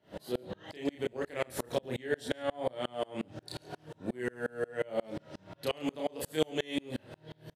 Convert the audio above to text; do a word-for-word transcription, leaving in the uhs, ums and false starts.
So we've been working on for a couple of years now. Um, we're uh, done with all the filming.